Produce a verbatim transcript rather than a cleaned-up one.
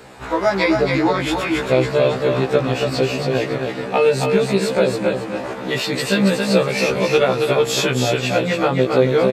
Chowanie do miłości. Każda kobieta nosi coś innego, ale zbiór jest pewny. Jeśli chcemy coś od razu otrzymać, a nie mamy tego,